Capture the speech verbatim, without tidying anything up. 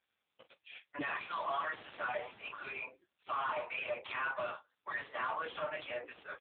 The National Honor Society, including Phi Beta Kappa, were established on the campus of